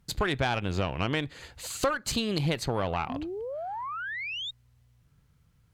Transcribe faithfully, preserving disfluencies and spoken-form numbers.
is pretty bad on his own. I mean, thirteen hits were allowed.